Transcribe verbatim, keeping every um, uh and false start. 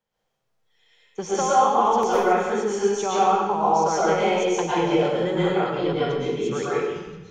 The song also references John Paul Sarnet's idea of minimum indemnity free.